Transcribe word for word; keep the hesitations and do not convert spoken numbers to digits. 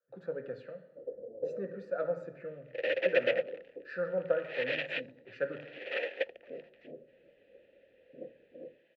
Coût de fabrication. Disney plus avance ses pions prudemment. Changement de tarif pour Unity et Shadow.